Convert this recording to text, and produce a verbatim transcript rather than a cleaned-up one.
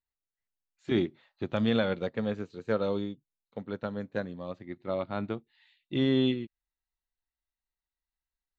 Sí, yo también la verdad que me desestresé, ahora voy completamente animado a seguir trabajando. Y